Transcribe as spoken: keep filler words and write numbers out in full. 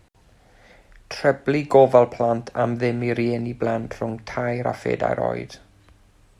Treblu gofal plant am ddim i rieni blant rhwng tair a phedair oed.